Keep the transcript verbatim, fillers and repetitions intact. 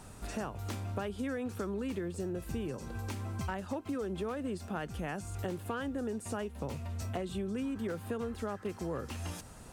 health by hearing from leaders in the field. I hope you enjoy these podcasts and find them insightful as you lead your philanthropic work.